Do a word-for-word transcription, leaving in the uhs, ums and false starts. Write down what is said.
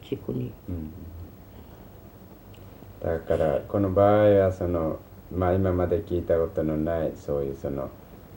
聞くに、うん、だからこの場合はその、まあ、今まで聞いたことのないそういうその